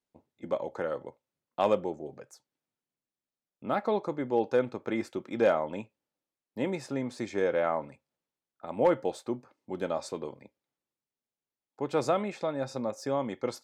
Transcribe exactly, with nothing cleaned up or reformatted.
iba okrajovo, alebo vôbec. Nakoľko by bol tento prístup ideálny, nemyslím si, že je reálny. A môj postup bude následovný. Počas zamýšľania sa nad silami prstov